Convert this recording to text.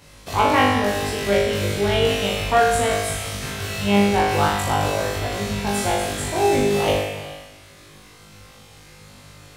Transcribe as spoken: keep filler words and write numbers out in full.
I've had commercial seat where I think it's lane and card sets and that black spot order, but you can customize it however you like.